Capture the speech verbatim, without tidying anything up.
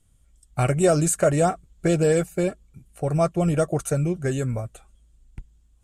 Argia aldizkaria P D F formatuan irakurtzen dut gehienbat.